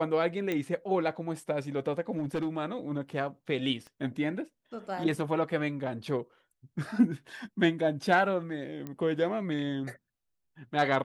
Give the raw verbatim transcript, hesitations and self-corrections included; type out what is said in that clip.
cuando alguien le dice hola, ¿cómo estás? Y lo trata como un ser humano, uno queda feliz, ¿entiendes? Y Total. eso fue lo que me enganchó. Me engancharon, me, ¿cómo se llama? Me, me agarraron.